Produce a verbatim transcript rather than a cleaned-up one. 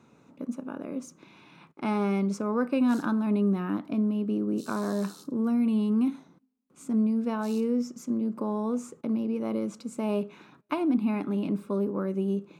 of others. And so we're working on unlearning that, and maybe we are learning some new values, some new goals, and maybe that is to say, I am inherently and fully worthy